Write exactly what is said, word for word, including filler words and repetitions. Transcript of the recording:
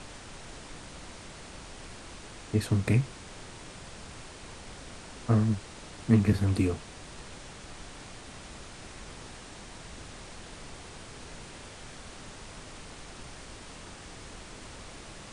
¿Es un qué? Ah, ¿en qué sentido?